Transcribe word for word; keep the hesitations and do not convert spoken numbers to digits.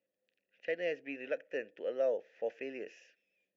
China has been reluctant to allow for failures